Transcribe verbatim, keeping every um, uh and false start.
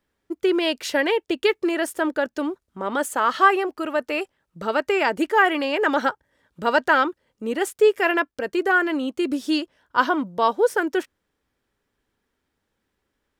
अन्तिमे क्षणे टिकेट् निरस्तं कर्तुं मम साहाय्यं कुर्वते भवते अधिकारिणे नमः। भवतां निरस्तीकरणप्रतिदाननीतिभिः अहं बहु सन्तुष्टः अस्मि।